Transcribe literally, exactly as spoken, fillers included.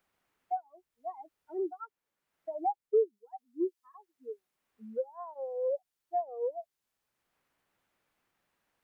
So let's unbox. So let's see what we have here. Whoa! So